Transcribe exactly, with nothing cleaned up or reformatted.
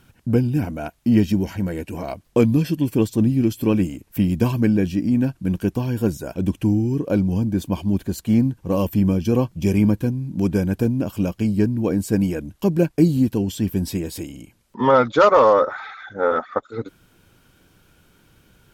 بل نعمة يجب حمايتها. الناشط الفلسطيني الأسترالي في دعم اللاجئين من قطاع غزة الدكتور المهندس محمود كسكين رأى فيما جرى جريمة مدانة أخلاقيا وإنسانيا قبل أي توصيف سياسي. ما جرى حقيقة